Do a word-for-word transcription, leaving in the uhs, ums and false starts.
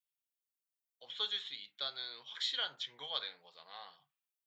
없어질 수 있다는 확실한 증거가 되는 거잖아.